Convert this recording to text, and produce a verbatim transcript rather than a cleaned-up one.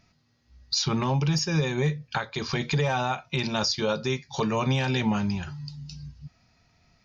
Su nombre se debe a que fue creada en la ciudad de Colonia, Alemania.